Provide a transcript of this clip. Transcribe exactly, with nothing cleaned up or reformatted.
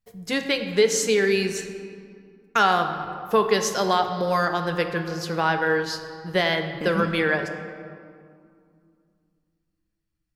do think this series um, focused a lot more on the victims and survivors than the mm-hmm. Ramirez